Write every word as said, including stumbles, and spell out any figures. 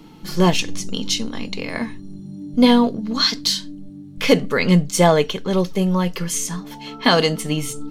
Pleasure to meet you, my dear. Now, what could bring a delicate little thing like yourself out into these